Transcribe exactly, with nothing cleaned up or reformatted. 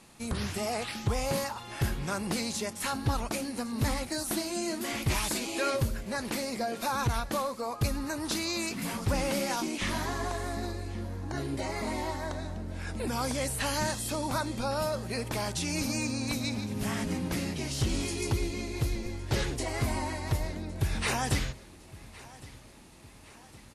인데 왜 넌 이제 tomorrow in the magazine 아직도 난 그걸 바라보고 있는지 왜 얘기하는데 너의 사소한 버릇까지 나는 그게 싫은데 아직